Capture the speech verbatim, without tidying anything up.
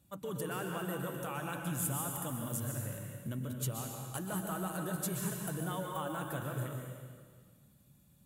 तो जलाल वाले रब ताला की ज़ात का मजहर है। नंबर चार, अल्लाह ताला अगरचे हर अदना व आला का रब है,